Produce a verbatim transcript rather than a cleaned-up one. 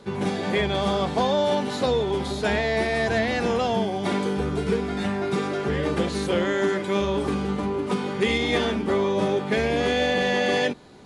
in a home so sad and alone, where the circle, the unbroken